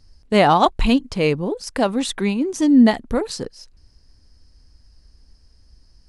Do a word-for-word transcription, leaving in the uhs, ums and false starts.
They all paint tables, cover screens, and net purses.